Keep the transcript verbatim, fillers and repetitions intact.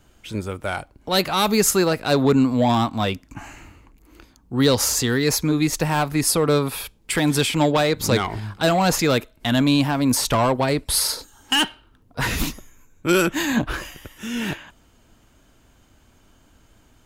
of that. Like, obviously, like, I wouldn't want, like, real serious movies to have these sort of transitional wipes. Like, no. I don't want to see, like, Enemy having star wipes.